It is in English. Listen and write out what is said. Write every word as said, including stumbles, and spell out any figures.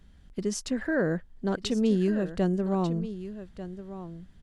It is to her, not to me, you have done the wrong.